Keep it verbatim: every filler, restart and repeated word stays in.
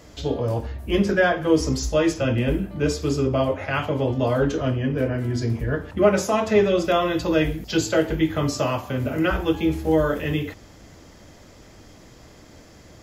oil. Into that goes some sliced onion. This was about half of a large onion that I'm using here. You want to saute those down until they just start to become softened. I'm not looking for any